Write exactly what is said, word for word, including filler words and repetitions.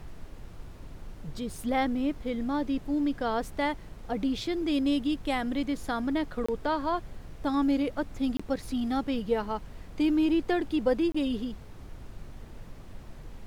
जिसलै में फिल्मा दी भूमिका आस्तै आडीशन देने गी कैमरे दे सामनै खड़ोता हा तां मेरे हत्थें गी परसीना पेई गेआ हा ते मेरी धड़की बधी गेई ही।